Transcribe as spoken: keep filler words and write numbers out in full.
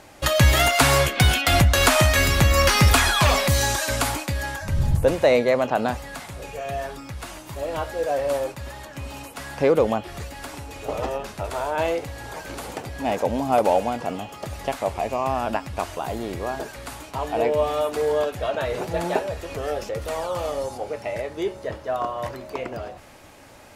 Tính tiền cho em anh Thịnh ơi. Để hết dưới đây em. Thiếu được không anh? Ờ, thoải mái. Cái này cũng hơi bộn anh Thịnh ơi. Chắc là phải có đặt cọc lại gì quá. Ông mua, mua cỡ này chắc chắn là chút nữa là sẽ có một cái thẻ vi ai pi dành cho weekend rồi.